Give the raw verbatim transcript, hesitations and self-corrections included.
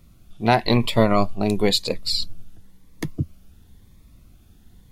Not internal linguistics.